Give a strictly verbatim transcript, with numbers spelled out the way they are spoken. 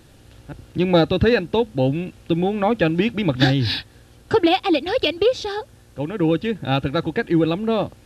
Nhưng mà tôi thấy anh tốt bụng, tôi muốn nói cho anh biết bí mật này. Không lẽ anh lại nói cho anh biết sao? Cậu nói đùa chứ. À thật ra cô Cách yêu anh lắm đó.